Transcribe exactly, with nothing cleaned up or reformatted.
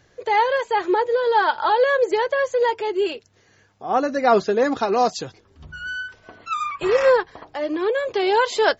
دورس احمد لالا آلم زیاد حوصله کدی. آله دیگه حوصله‌ام خلاص شد. اینا نانم تیار شد.